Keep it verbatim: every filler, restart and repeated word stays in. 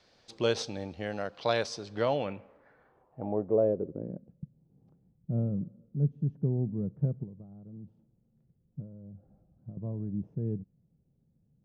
blessing in here, and our class is growing, and we're glad of that. Uh, let's just go over a couple of items. Uh, I've already said